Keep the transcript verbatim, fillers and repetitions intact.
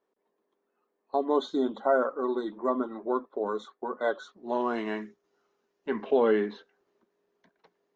Almost the entire early Grumman workforce were ex-Loening employees.